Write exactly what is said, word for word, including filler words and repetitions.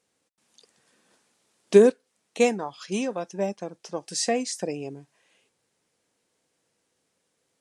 Der kin noch hiel wat wetter troch de see streame.